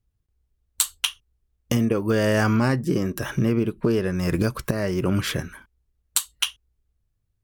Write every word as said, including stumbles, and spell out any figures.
Endogoya ya magenta n'ebirikwera neruga kutayaayira omushana.